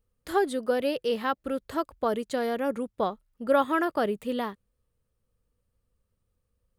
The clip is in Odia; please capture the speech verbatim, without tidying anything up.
ମଧ୍ୟଯୁଗରେ ଏହା ପୃଥକ୍ ପରିଚୟର ରୂପ ଗ୍ରହଣ କରିଥିଲା ।